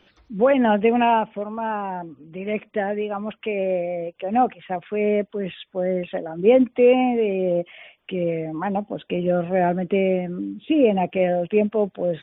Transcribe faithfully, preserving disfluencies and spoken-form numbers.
Bueno, de una forma directa, digamos que, que no, quizá fue pues pues el ambiente, de, que bueno, pues que ellos realmente, sí, en aquel tiempo pues